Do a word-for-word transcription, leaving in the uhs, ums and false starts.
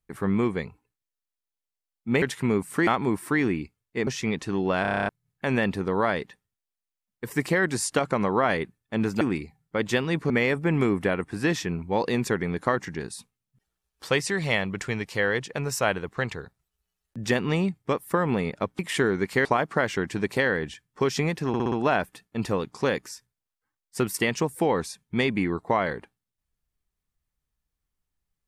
from moving. Make can move free, not move freely, it pushing it to the left and then to the right. If the carriage is stuck on the right and does not freely, by gently put may have been moved out of position while inserting the cartridges. Place your hand between the carriage and the side of the printer. Gently but firmly make sure the carriage apply pressure to the carriage, pushing it to the left until it clicks. Substantial force may be required.